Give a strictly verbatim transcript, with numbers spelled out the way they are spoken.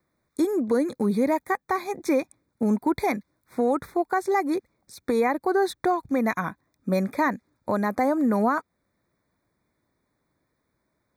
ᱤᱧ ᱵᱟᱹᱧ ᱩᱭᱦᱟᱹᱨ ᱟᱠᱟᱫ ᱛᱟᱦᱮᱸᱜ ᱡᱮ ᱩᱱᱠᱩ ᱴᱷᱮᱱ ᱯᱷᱳᱨᱰ ᱯᱷᱳᱠᱟᱥ ᱞᱟᱹᱜᱤᱫ ᱥᱯᱮᱭᱟᱨ ᱠᱚᱫᱚ ᱥᱴᱚᱠ ᱢᱮᱱᱟᱜᱼᱟ, ᱢᱮᱱᱠᱷᱟᱱ ᱚᱱᱟ ᱛᱟᱭᱚᱢ ᱱᱚᱶᱟ